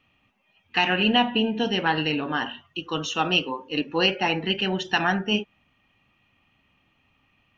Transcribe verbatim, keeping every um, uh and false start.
Carolina Pinto de Valdelomar y con su amigo, el poeta Enrique Bustamante,